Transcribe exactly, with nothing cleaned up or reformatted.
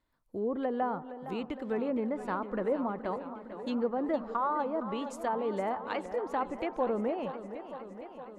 ஊர்லலாம் வீட்டுக்கு வெளியே நின்னு சாப்பிடவே மாட்டோம். இங்க வந்து ஹாயா பீச் சாலையில ஐஸ்கிரீம் சாப்பிட்டே போறோமே.